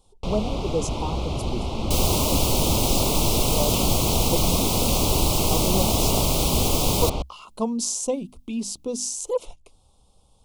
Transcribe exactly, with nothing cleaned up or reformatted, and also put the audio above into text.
whenever this happens with you, for Occam's sake, be specific.